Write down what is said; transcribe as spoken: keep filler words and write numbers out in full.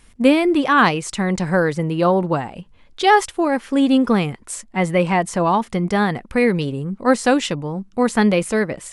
Then the eyes turned to hers in the old way, just for a fleeting glance, as they had so often done at prayer meeting or sociable or Sunday service.